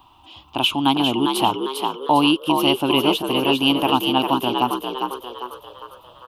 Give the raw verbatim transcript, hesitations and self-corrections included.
Tras un año de lucha, hoy, quince de febrero, se celebra el Día Internacional contra el Cáncer.